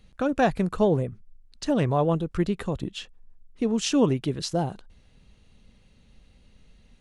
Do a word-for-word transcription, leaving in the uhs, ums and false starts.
Go back and call him. Tell him I want a pretty cottage. He will surely give us that.